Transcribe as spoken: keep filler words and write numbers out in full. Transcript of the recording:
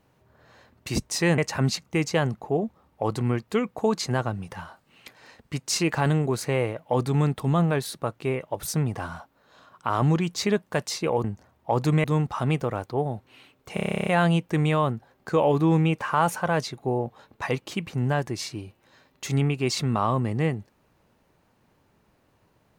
빛은 잠식되지 않고 어둠을 뚫고 지나갑니다. 빛이 가는 곳에 어둠은 도망갈 수밖에 없습니다. 아무리 칠흑같이 온 어둠에 둔 밤이더라도 태양이 뜨면 그 어두움이 다 사라지고 밝히 빛나듯이 주님이 계신 마음에는